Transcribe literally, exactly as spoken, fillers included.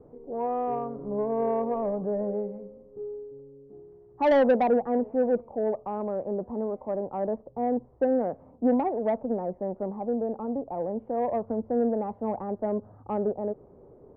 One more day. Hello everybody, I'm here with Cole Armour, independent recording artist and singer. You might recognize him from having been on The Ellen Show or from singing the national anthem on the N H K.